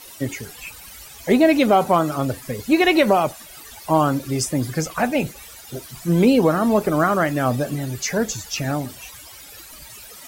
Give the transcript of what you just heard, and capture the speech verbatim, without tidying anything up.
your church? Are you going to give up on, on the faith? You're going to give up on these things? Because I think, for me, when I'm looking around right now, that, man, the church is challenged.